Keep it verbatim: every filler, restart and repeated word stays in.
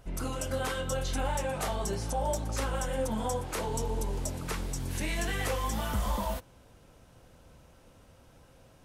Could climb much higher all this whole time. Oh, oh. Feel it on my own.